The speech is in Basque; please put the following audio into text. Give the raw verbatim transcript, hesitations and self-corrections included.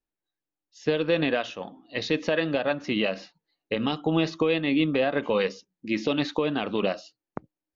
Zer den eraso, ezetzaren garrantziaz, emakumezkoen egin beharrekoez, gizonezkoen arduraz.